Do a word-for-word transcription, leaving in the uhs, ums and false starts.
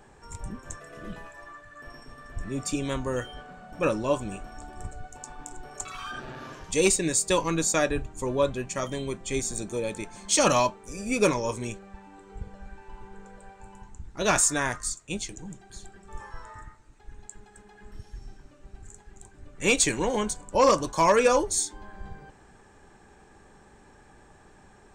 New team member. Better love me. Jason is still undecided for whether traveling with Chase is a good idea. Shut up! You're gonna love me. I got snacks. Ancient ruins. Ancient ruins? All of Lucarios?